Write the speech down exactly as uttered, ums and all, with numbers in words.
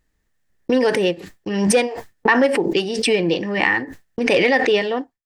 Mình có thể ừm, dành ba mươi phút để di chuyển đến Hội An, mình thấy rất là tiện luôn.